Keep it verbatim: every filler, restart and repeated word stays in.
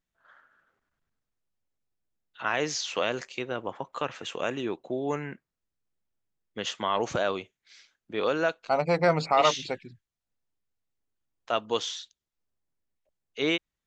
عايز سؤال كده، بفكر في سؤال يكون مش معروف قوي. بيقولك انا كده كده مش هعرف ايش. بشكل. طب بص، ايه